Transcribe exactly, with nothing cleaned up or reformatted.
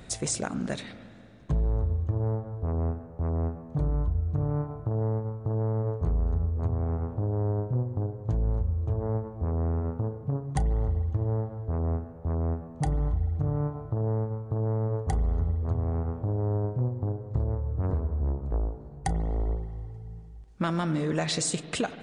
Wislander. Mamma Mu lär sig cykla.